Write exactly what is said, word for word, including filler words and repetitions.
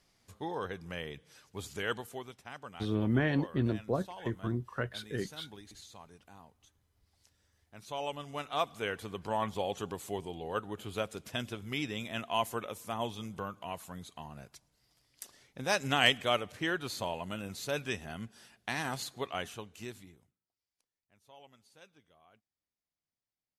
Hur had made was there before the tabernacle. There's a man in the black apron cracks eggs. And the assembly sought it out. And Solomon went up there to the bronze altar before the Lord, which was at the tent of meeting, and offered a thousand burnt offerings on it. And that night God appeared to Solomon and said to him, "Ask what I shall give you." And Solomon said to God,